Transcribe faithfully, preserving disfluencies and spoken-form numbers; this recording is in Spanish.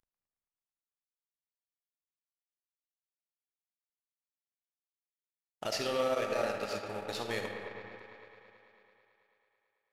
Así no lo voy a vender, entonces como queso mío.